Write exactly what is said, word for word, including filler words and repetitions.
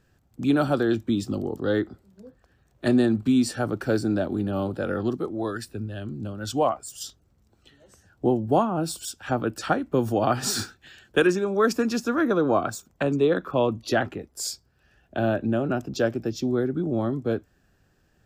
you know how there's bees in the world, right? Mm-hmm. And then bees have a cousin that we know that are a little bit worse than them, known as wasps. Yes. Well, wasps have a type of wasp that is even worse than just a regular wasp, and they are called jackets. Uh, no, not the jacket that you wear to be warm, but